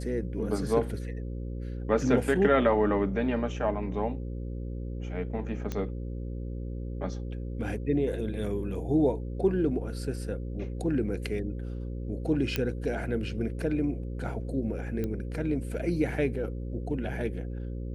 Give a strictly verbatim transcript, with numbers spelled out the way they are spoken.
فساد واساس بالظبط. الفساد بس الفكرة المفروض. لو لو الدنيا ماشية على نظام مش هيكون في فساد مثلا. ما هي الدنيا لو, لو هو كل مؤسسة وكل مكان وكل شركة، احنا مش بنتكلم كحكومة، احنا بنتكلم في اي حاجة وكل حاجة.